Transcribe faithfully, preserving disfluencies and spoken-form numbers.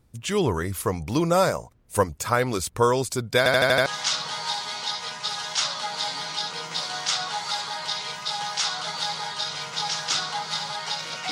Jewelry from Blue Nile. From timeless pearls to da-